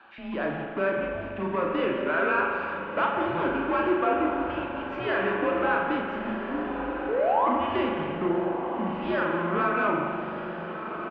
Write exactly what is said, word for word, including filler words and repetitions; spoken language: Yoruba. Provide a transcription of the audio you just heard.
fi àyè gba tó bá bẹ́ẹ̀ rárá bákan náà ní Wálé Balógun tí ààrẹ Bọ́lá Ahmed Tinubu orílẹ̀-èdè lọ ní àrùn rárá o.